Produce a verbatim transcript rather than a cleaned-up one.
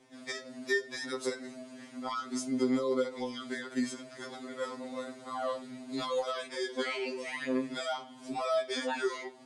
And, and, and I'm saying, I just need to know that one day a piece of killing it out of the way. No, I did wrong. Now, what I did do.